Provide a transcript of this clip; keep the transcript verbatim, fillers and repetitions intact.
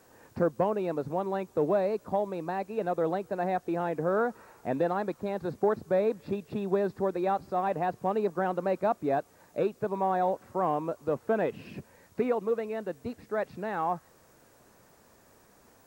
Turbonium is one length away. Call Me Maggie, another length and a half behind her. And then I'm a Kansas Sports Babe. Chi Chi Whiz toward the outside, has plenty of ground to make up yet. Eighth of a mile from the finish. Field moving into deep stretch now.